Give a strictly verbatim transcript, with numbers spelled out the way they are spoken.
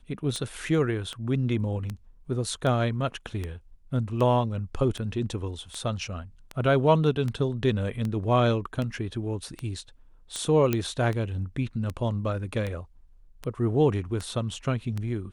It was a furious, windy morning, with a sky much clear, and long and potent intervals of sunshine, and I wandered until dinner in the wild country towards the east, sorely staggered and beaten upon by the gale, but rewarded with some striking views.